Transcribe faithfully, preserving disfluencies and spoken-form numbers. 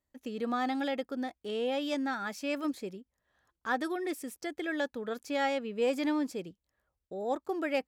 തീരുമാനങ്ങൾ എടുക്കുന്ന A I എന്ന ആശയവും ശരി, അതുകൊണ്ട് സിസ്റ്റത്തിലുള്ള തുടർച്ചയായ വിവേചനവും ശരി, ഓർക്കുമ്പഴേ